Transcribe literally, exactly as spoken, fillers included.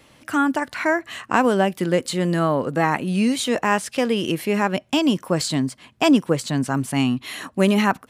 contact her, I would like to let you know that you should ask Kelly if you have any questions, any questions I'm saying. When you have